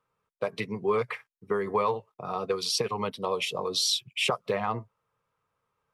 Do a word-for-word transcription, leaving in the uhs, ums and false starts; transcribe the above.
that didn't work very well. Uh, there was a settlement and I was, I was shut down.